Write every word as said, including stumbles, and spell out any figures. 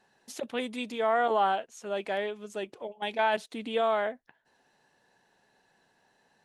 used to play D D R a lot, so like I was like, oh my gosh, D D R.